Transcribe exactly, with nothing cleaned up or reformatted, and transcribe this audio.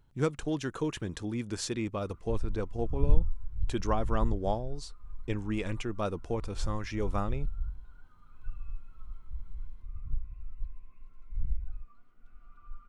You have told your coachman to leave the city by the Porta del Popolo, to drive around the walls, and re-enter by the Porta San Giovanni?